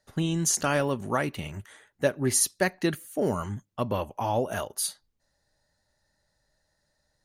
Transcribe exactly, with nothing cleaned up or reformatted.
clean style of writing that respected form above all else.